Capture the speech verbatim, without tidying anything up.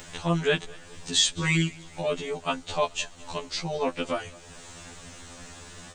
one hundred. Display, audio and touch controller device.